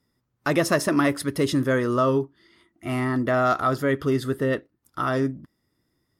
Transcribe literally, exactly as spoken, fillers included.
I guess I set my expectations very low, and uh, I was very pleased with it. I